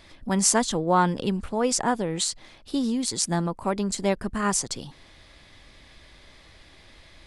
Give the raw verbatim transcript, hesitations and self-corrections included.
When such a one employs others, he uses them according to their capacity.